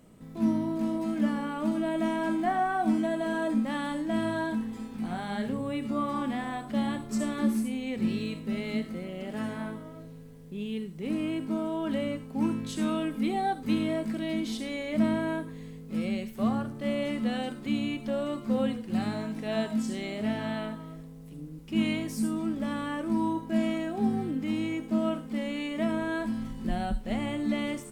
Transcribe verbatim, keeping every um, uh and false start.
Ula, ula la la, ula la la la, a lui buona caccia si ripeterà. Il debole cucciol via via crescerà e forte ed ardito col clan caccerà, finché sulla rupe undi porterà la pelle